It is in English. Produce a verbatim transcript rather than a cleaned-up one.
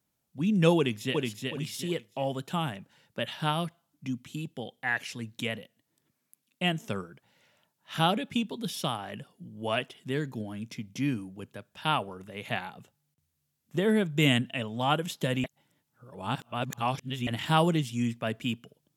We know it exists. What exists. We see it all the time. But how do people actually get it? And third, how do people decide what they're going to do with the power they have? There have been a lot of studies on how it is used by people.